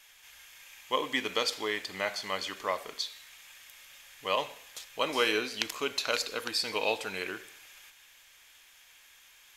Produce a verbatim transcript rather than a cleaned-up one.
What would be the best way to maximize your profits? Well, one way is you could test every single alternator